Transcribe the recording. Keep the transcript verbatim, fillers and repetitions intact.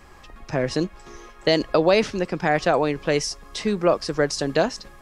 person. Then away from the comparator, I want you to place two blocks of redstone dust.